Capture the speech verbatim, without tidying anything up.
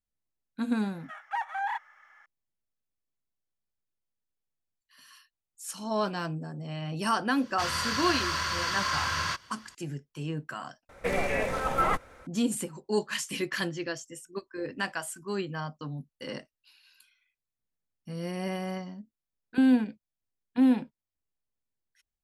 Mhm. そうなんだね。いや、なんかすごいね、なんかアクティブっていうか、ね、人生を謳歌してる感じがして、すごく、なんかすごいなと思って。ええ、うん、うん。